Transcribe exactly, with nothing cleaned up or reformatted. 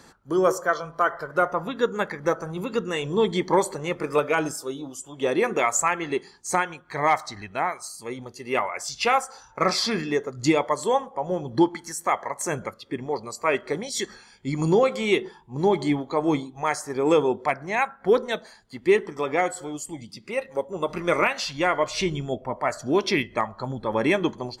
было, скажем так, когда-то выгодно, когда-то невыгодно, и многие просто не предлагали свои услуги аренды, а сами, сами крафтили, да, свои материалы. А сейчас расширили этот диапазон, по-моему, до пятисот процентов теперь можно ставить комиссию, и многие, многие, у кого мастер левел поднят, поднят, теперь предлагают свои услуги. Теперь, вот, ну, например, раньше я вообще не мог попасть в очередь там кому-то в аренду, потому что